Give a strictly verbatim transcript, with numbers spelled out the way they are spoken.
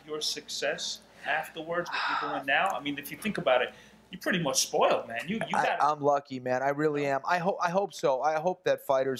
your success afterwards, what you're doing now? I mean, if you think about it, you're pretty much spoiled, man. You, you got. I'm lucky, man. I really am. I hope. I hope so. I hope that fighters